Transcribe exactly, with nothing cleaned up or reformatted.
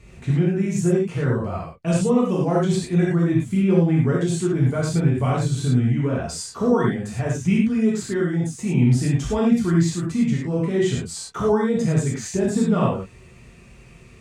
communities they care about. As one of the largest integrated fee-only registered investment advisors in the U S, Corient has deeply experienced teams in twenty-three strategic locations. Corient has extensive knowledge